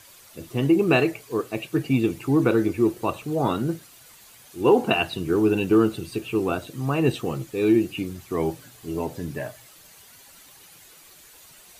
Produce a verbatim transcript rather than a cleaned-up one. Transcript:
Attending a medic or expertise of two or better gives you a plus one. Low passenger with an endurance of six or less, minus one. Failure to achieve the throw results in death.